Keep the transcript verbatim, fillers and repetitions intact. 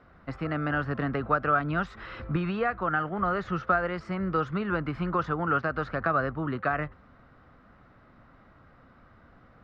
Tienen menos de treinta y cuatro años, vivía con alguno de sus padres en dos mil veinticinco según los datos que acaba de publicar